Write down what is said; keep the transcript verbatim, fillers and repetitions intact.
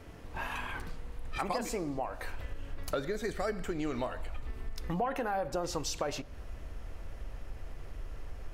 I'm probably, guessing Mark. I was gonna say it's probably between you and Mark. Mark and I have done some spicy